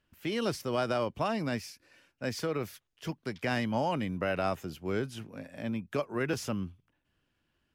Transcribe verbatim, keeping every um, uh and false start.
fearless the way they were playing. They they sort of took the game on, in Brad Arthur's words, and he got rid of some